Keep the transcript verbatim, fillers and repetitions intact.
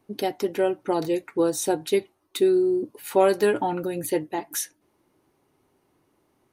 Cathedral project was subject to further ongoing setbacks.